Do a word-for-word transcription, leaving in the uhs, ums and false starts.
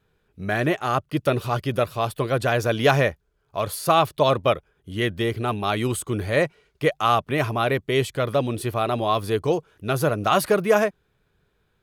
میں نے آپ کی تنخواہ کی درخواستوں کا جائزہ لیا ہے، اور صاف طور پر یہ دیکھنا مایوس کن ہے کہ آپ نے ہمارے پیش کردہ منصفانہ معاوضے کو نظر انداز کر دیا ہے۔